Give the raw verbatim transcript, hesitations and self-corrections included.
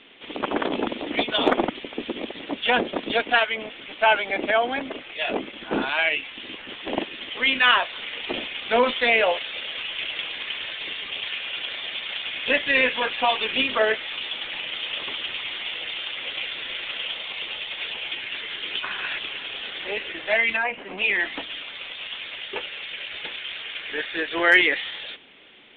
Green on. Just, just having, just having a tailwind? Yes. Nice. Three knots. No sails. This is what's called a V-berth. This is very nice in here. This is where you